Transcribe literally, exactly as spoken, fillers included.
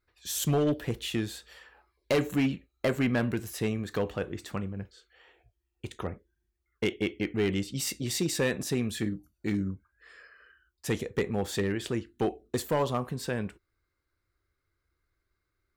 small pitches. Every every member of the team has got to play at least twenty minutes. It's great. It it, it really is. You see, you see certain teams who who take it a bit more seriously, but as far as I'm concerned,